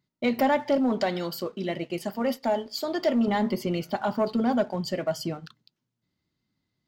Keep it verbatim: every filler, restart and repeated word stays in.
El carácter montañoso y la riqueza forestal son determinantes en esta afortunada conservación.